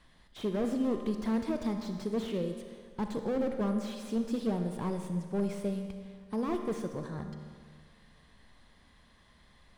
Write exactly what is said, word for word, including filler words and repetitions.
She resolutely turned her attention to the shades, until all at once she seemed to hear Miss Allison's voice saying, "I like this little hand."